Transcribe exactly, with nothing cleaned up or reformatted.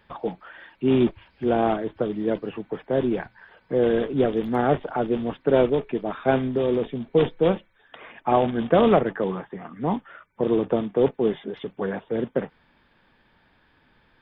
y la estabilidad presupuestaria. Eh, y además ha demostrado que bajando los impuestos ha aumentado la recaudación, ¿no? Por lo tanto, pues se puede hacer perfectamente.